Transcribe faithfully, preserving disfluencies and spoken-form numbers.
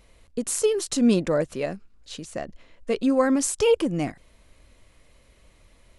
"It seems to me, Dorothea," she said, "that you are mistaken there.